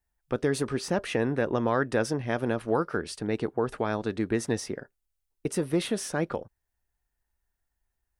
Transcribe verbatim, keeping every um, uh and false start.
But there's a perception that Lamar doesn't have enough workers to make it worthwhile to do business here. It's a vicious cycle.